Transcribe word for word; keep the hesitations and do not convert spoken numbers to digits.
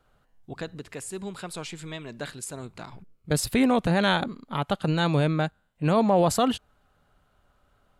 وكانت بتكسبهم خمسة وعشرين بالمية من الدخل السنوي بتاعهم. بس في نقطة هنا اعتقد انها مهمة، ان هو ما وصلش